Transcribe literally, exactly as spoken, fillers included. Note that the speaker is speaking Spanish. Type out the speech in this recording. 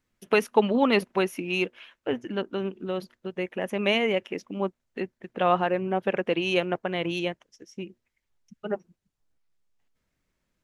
pues comunes, pues ir, pues lo- lo- los, los de clase media, que es como de, de trabajar en una ferretería, en una panadería, entonces sí. Bueno,